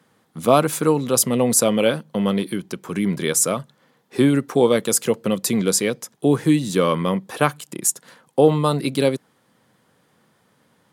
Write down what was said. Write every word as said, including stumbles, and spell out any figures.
Varför åldras man långsammare om man är ute på rymdresa? Hur påverkas kroppen av tyngdlöshet? Och hur gör man praktiskt om man är gravid?